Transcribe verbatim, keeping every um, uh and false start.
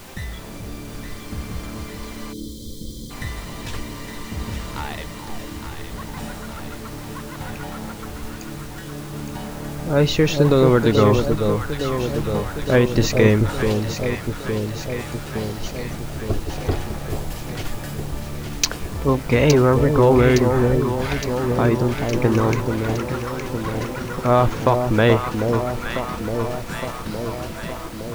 I seriously don't know where to go. I hate this game. Okay, where are we going? I don't even know. Ah, fuck me.